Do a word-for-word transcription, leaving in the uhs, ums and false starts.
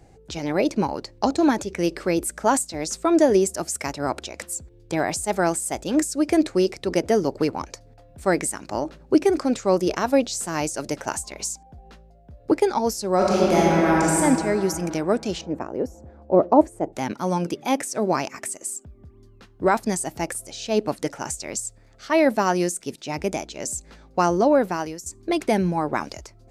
Generate mode automatically creates clusters from the list of scatter objects. There are several settings we can tweak to get the look we want. For example, we can control the average size of the clusters. We can also rotate them around the center using their rotation values, or offset them along the X or Y axis. Roughness affects the shape of the clusters. Higher values give jagged edges, while lower values make them more rounded.